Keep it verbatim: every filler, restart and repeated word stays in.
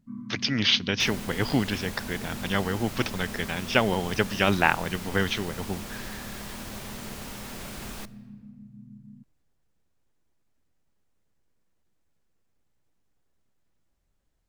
不定时的去维护这些歌单，你要维护不同的歌单。像我，我就比较懒，我就不会去维护。